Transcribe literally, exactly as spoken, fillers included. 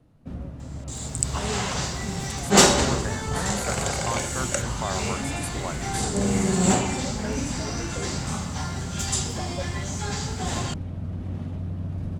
Such as concerts and fireworks displays.